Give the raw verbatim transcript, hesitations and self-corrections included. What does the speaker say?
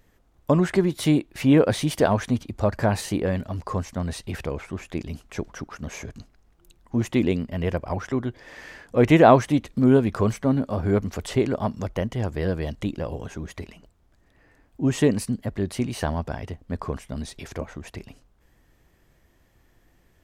Og nu skal vi til fjerde og sidste afsnit i podcastserien om Kunstnernes Efterårsudstilling to tusind og sytten. Udstillingen er netop afsluttet, og i dette afsnit møder vi kunstnerne og hører dem fortælle om, hvordan det har været at være en del af årets udstilling. Udsendelsen er blevet til i samarbejde med Kunstnernes Efterårsudstilling.